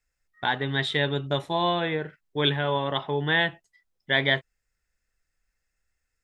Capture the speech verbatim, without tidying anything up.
بعد ما شاب الضفاير والهوى راح ومات، رجعت